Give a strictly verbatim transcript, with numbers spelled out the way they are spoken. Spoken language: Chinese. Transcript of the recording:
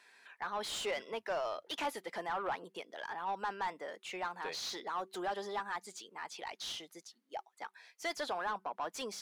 然后选那个一开始的可能要软一点的啦，然后慢慢的去让他试，然后主要就是让他自己拿起来吃，自己咬这样。所以这种让宝宝进食